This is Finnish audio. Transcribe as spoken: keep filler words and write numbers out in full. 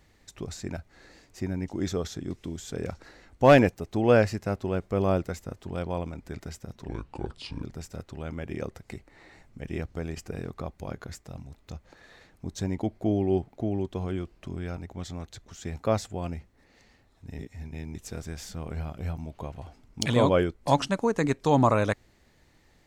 istua siinä, siinä niin kuin isoissa jutuissa. Ja painetta tulee, sitä tulee pelaajilta, sitä tulee valmentajilta, sitä tulee katsojilta, sitä tulee medialtakin, mediapelistä ja joka paikasta, mutta, mutta se niin kuin kuuluu, kuuluu tuohon juttuun ja niin kuin mä sanoin, että kun siihen kasvaa, niin, niin, niin itse asiassa se on ihan, ihan mukava, mukava on, juttu. Onko ne kuitenkin tuomareille